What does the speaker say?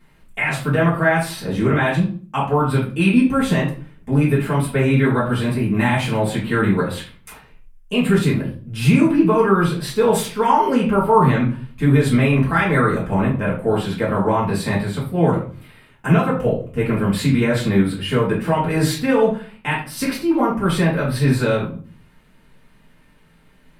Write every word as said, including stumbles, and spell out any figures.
As for Democrats, as you would imagine, upwards of eighty percent believe that Trump's behavior represents a national security risk. Interestingly, G O P voters still strongly prefer him to his main primary opponent, that of course is Governor Ron DeSantis of Florida. Another poll taken from C B S News showed that Trump is still at sixty-one percent of his uh,